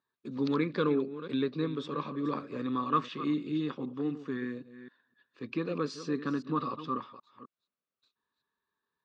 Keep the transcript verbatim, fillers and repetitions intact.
الجمهورين كانوا الاتنين بصراحة بيقولوا ع- يعني ما اعرفش ايه ايه حبهم في في كده، بس كانت متعة بصراحة.